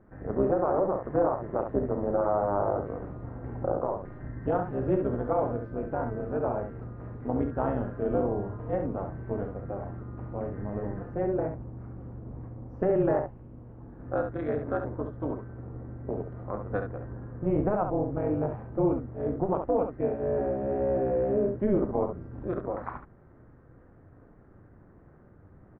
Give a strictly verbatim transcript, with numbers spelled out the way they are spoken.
ja kui seda ei osata teha, siis läheb sildumine kaoks. jah, ja sildumine kaoseks võib tähendada seda, et ma mitte ainult ei lõu enda purjekat ära, vaid ma lõun selle, selle. Kõige esimene asi, kus tuul puhub, antud hetkel. Nii, täna puhub meil tuul, kummad poolt, tüürpoolt. Tüürpoolt.